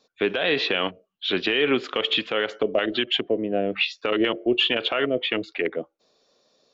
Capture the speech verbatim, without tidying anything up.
Wydaje się, że dzieje ludzkości coraz to bardziej przypominają historię ucznia czarnoksięskiego.